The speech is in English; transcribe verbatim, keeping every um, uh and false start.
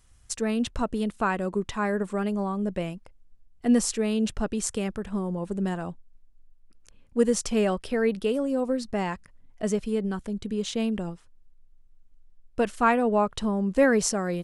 Strange Puppy and Fido grew tired of running along the bank, and the strange puppy scampered home over the meadow, with his tail carried gaily over his back as if he had nothing to be ashamed of. But Fido walked home very sorry